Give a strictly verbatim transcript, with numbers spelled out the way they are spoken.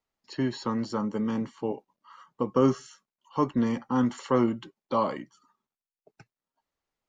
two sons and the men fought, but both Hogne and Frode died.